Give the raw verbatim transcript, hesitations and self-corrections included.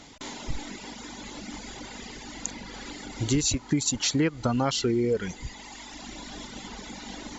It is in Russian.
десять тысяч лет до нашей эры.